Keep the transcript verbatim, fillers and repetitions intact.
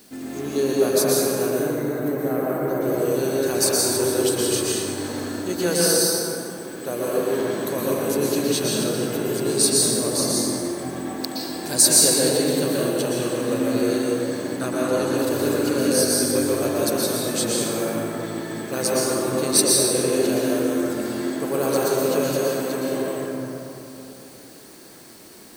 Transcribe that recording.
روی لحظه تاثیر داشته باشه. یکی از در واقع کارهای که میشه انجام داد توی سینما هست. تصویر کردن که میتونه انجام بده برای نمادهای مختلفی که از زیبایی و مقدس پسند داشته شدن. رزمندگی که این سازماندهی کردن به قول حضرت